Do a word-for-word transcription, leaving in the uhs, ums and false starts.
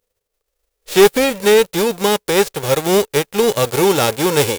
શેફિલ્ડને ટ્યુબમાં paste ભરવું એટલું અઘરું લાગ્યું નહીં.